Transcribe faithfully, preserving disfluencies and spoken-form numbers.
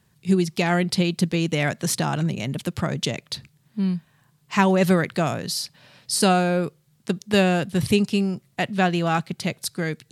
who is guaranteed to be there at the start and the end of the project, mm. however it goes. So the, the the thinking at Value Architects Group